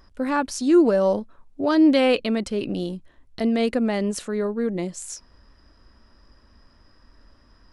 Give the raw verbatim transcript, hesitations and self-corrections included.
Perhaps you will one day imitate me and make amends for your rudeness.